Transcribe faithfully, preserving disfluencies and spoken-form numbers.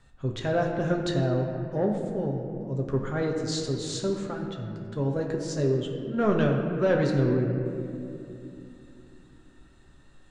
Hotel after hotel, all full, or the proprietors still so frightened that all they could say was, "No, no, there is no room."